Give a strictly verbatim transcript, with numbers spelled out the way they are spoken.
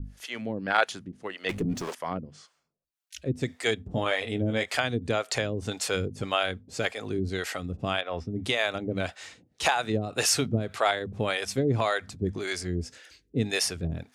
few more matches before you make it into the finals. It's a good point, you know, and it kind of dovetails into to my second loser from the finals. And again, I'm going to caveat this with my prior point. It's very hard to pick losers in this event.